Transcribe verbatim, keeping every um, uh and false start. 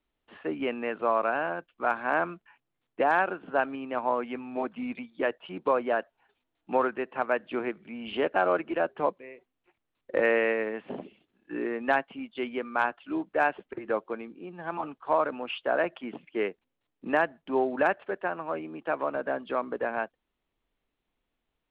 نظارت و هم در زمینه‌های مدیریتی باید مورد توجه ویژه قرار گیرد تا به نتیجه مطلوب دست پیدا کنیم. این همان کار مشترکی است که نه دولت به تنهایی میتواند انجام بدهد